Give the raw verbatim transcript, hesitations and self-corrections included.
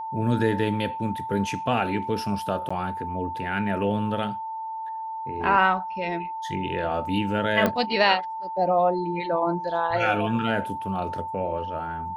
uno dei, dei miei punti principali. Io poi sono stato anche molti anni a Londra e Ah, ok. sì, a È vivere. un po' diverso però lì Londra. Eh, a E... Londra è tutta un'altra cosa, eh.